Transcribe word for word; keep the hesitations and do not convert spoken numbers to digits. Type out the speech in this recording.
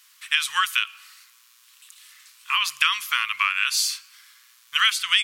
It was worth it. I was dumbfounded by this. The rest of the week,